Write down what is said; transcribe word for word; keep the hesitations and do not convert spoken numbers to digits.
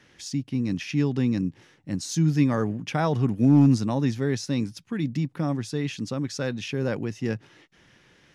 seeking and shielding and, and soothing our childhood wounds and all these various things. It's a pretty deep conversation, so I'm excited to share that with you.